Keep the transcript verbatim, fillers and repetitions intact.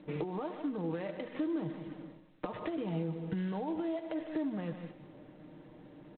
У вас новое СМС. Повторяю, новое СМС.